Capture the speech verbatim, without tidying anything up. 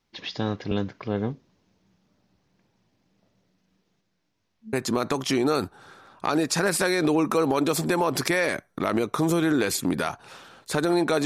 Geçmişten hatırladıklarım. 했지만 떡주인은 아니 차례상에 놓을 걸 먼저 손대면 어떡해? 라며 큰 소리를 냈습니다. 사장님까지